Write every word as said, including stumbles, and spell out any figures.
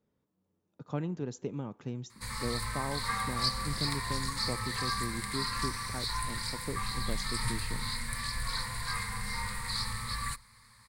According to the statement of claims, there were foul smells, intermittent blockages to refuse tube pipes, and cockroach infestation.